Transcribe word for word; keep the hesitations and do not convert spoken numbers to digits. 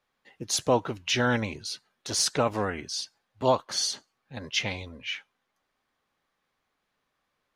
It spoke of journeys, discoveries, books, and change.